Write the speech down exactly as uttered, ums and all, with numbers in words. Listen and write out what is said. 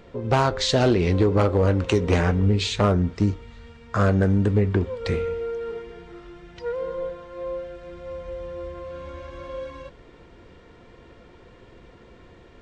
भाग्यशाली हैं जो भगवान के ध्यान में शांति आनंद में डूबते हैं।